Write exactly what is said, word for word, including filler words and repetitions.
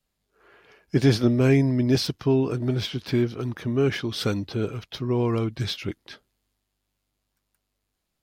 It is the main municipal, administrative and commercial centre of Tororo District.